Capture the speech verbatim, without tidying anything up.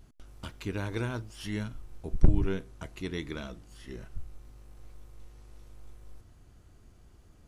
A Chiragrazia oppure a Chiregrazia?